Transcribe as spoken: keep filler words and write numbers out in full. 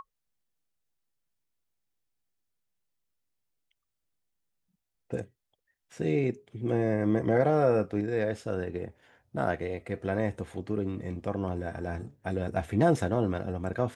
Te- Sí, me, me- me agrada tu idea esa de que, nada, que, que planees tu futuro en, en torno a la, a la, a la- la finanza, ¿no? Al mer- A los mercados